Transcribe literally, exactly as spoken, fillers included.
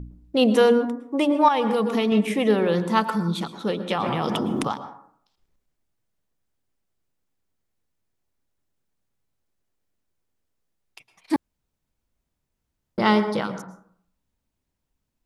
你的另外一个陪你去的人，他可能想睡觉，你要怎么办？现在讲。